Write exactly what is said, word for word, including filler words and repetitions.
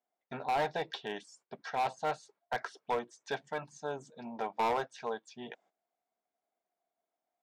In either case, the process exploits differences in the volatility